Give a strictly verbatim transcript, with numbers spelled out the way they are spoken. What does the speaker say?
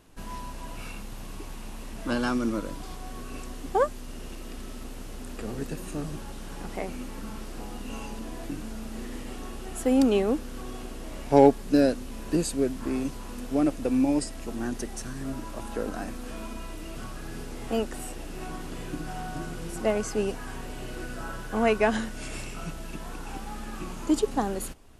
Malaman mo rin. Huh? Go with the flow. Okay. So you knew? Hope that this would be one of the most romantic time of your life. Thanks. It's very sweet. Oh my God. Did you plan this?